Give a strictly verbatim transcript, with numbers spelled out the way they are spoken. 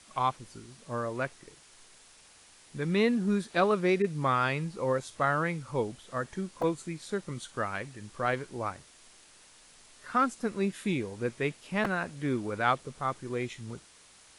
offices are elected. The men whose elevated minds or aspiring hopes are too closely circumscribed in private life constantly feel that they cannot do without the population which